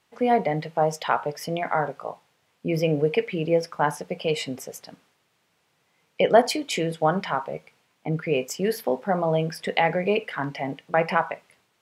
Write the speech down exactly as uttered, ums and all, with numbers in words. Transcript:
identifies topics in your article using Wikipedia's classification system. It lets you choose one topic and creates useful permalinks to aggregate content by topic.